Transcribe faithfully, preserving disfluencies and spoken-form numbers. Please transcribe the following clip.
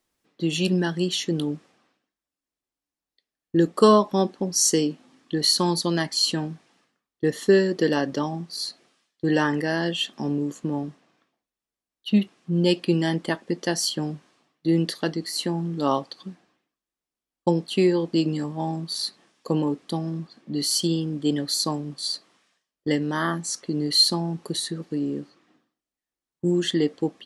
de Gilles-Marie Chenot. Le corps en pensée, le sens en action, le feu de la danse, le langage en mouvement. Tout n'est qu'une interprétation, d'une traduction l'autre. Peinture d'ignorance, comme autant de signes d'innocence. Les masques ne sont que sourires. Rouge les paupières.